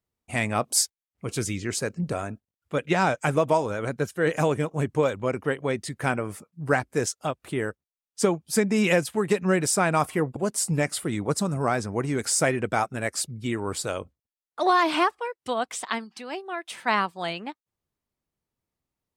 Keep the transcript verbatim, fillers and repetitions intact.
hang-ups, which is easier said than done. But yeah, I love all of that. That's very elegantly put. What a great way to kind of wrap this up here. So Cindy, as we're getting ready to sign off here, what's next for you? What's on the horizon? What are you excited about in the next year or so? Well, I have more books. I'm doing more traveling.